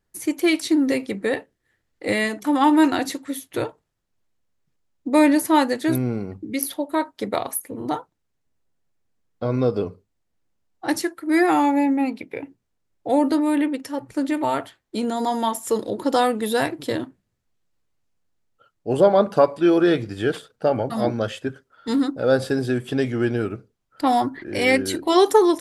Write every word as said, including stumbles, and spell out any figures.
Site içinde gibi e, tamamen açık üstü. Böyle sadece Hmm, bir sokak gibi aslında. anladım. Açık bir A V M gibi. Orada böyle bir tatlıcı var. İnanamazsın, o kadar güzel ki. O zaman tatlıya oraya gideceğiz. Tamam, Tamam. anlaştık. Hı hı. E, Ben senin zevkine güveniyorum. Tamam. Eğer Ee, çikolatalı